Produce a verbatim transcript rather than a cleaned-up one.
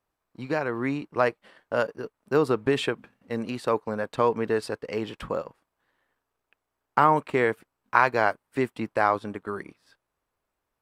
You got to read. Like, uh, there was a bishop in East Oakland that told me this at the age of twelve. I don't care if I got fifty thousand degrees.